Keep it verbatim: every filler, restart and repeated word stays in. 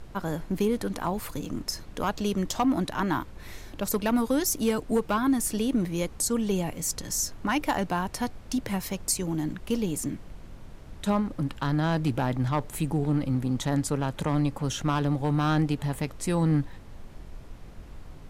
Wild und aufregend. Dort leben Tom und Anna. Doch so glamourös ihr urbanes Leben wirkt, so leer ist es. Maike Albart hat Die Perfektionen gelesen. Tom und Anna, die beiden Hauptfiguren in Vincenzo Latronicos schmalem Roman Die Perfektionen,